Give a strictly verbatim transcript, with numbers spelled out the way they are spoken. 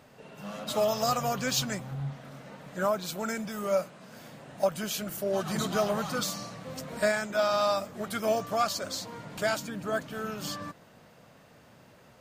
So a lot of auditioning. You know, I just went into uh, audition for Dino De Laurentiis and uh, went through the whole process. Casting directors,